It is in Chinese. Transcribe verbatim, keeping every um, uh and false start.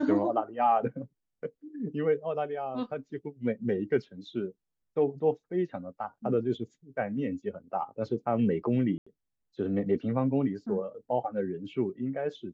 就澳大利亚的，因为澳大利亚它几乎每每一个城市都都非常的大，它的就是覆盖面积很大，但是它每公里就是每每平方公里所包含的人数应该是